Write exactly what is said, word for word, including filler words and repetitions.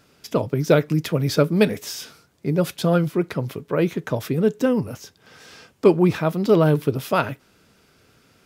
Stop exactly twenty-seven minutes. Enough time for a comfort break, a coffee and a donut. But we haven't allowed for the fact